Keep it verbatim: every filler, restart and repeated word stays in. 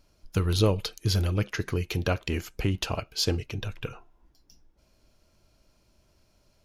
The result is an electrically conductive p-type semiconductor.